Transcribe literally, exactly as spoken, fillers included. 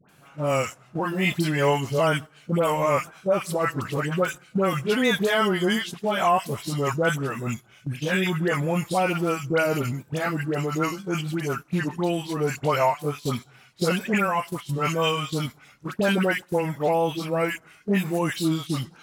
uh, were mean to me all the time. No, uh, that's my perspective. But no, Jimmy and Tammy, they used to play opposites in their bedroom, and Jenny would be on one side of the bed, and Tammy would be on the other. They'd just be their cubicles where they'd play opposites and send inter-office memos and pretend to make phone calls and write invoices. And